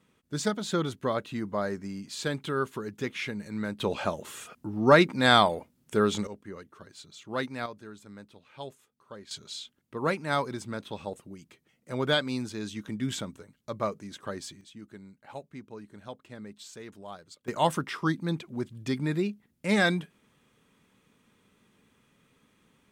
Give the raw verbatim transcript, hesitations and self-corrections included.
This episode is brought to you by the Center for Addiction and Mental Health. Right now, there is an opioid crisis. Right now, there is a mental health crisis. But right now, it is Mental Health Week. And what that means is you can do something about these crises. You can help people. You can help CAMH save lives. They offer treatment with dignity and